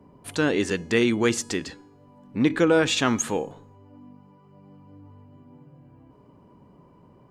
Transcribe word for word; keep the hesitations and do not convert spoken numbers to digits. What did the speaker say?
After is a day wasted. Nicolas Chamfort.